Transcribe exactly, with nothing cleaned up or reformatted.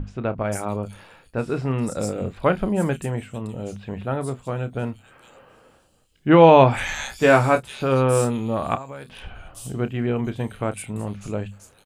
Gäste dabei habe. Das ist ein äh, Freund von mir, mit dem ich schon äh, ziemlich lange befreundet bin. Ja, der hat äh, eine Arbeit, über die wir ein bisschen quatschen und vielleicht